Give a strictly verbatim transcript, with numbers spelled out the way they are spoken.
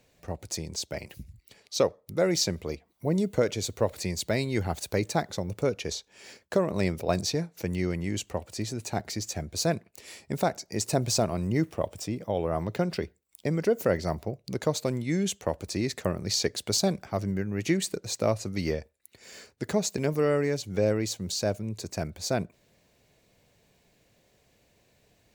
property in Spain. So, very simply, when you purchase a property in Spain, you have to pay tax on the purchase. Currently in Valencia, for new and used properties, the tax is ten percent. In fact, it's ten percent on new property all around the country. In Madrid, for example, the cost on used property is currently six percent, having been reduced at the start of the year. The cost in other areas varies from seven to ten percent.